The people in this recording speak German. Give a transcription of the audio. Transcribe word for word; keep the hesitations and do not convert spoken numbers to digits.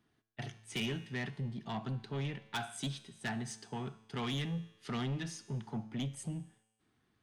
Erzählt werden die Abenteuer aus Sicht seines treuen Freundes und Komplizen